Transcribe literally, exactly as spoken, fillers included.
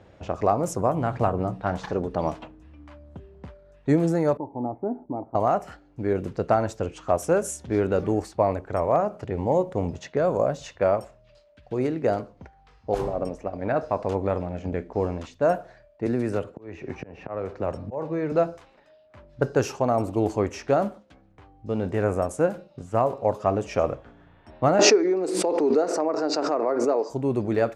qilamiz va narxlar bilan tanishtirib o'taman. Uyimizning yopiq xonasi, marhamat. Bu yerda bitta tanishtirib chiqasiz. Bu yerda двухспальный kravat, remot, tumbuchka va shkaf qo'yilgan. Pollarimiz laminat, patologlar mana shunday ko'rinishda. Televizor qo'yish uchun sharoitlar bor bu yerda. Bitta shu xonamiz gulxo'y tushgan. Buni derazasi zal orqali tushadi. Mana shu uyimiz sotuvda Samarqand shahar vokzal hududi bo'lyapti.